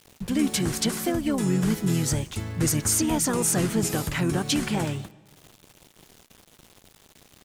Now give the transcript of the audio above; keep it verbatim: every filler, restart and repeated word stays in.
Bluetooth to fill your room with music. Visit c s l sofas dot co dot u k.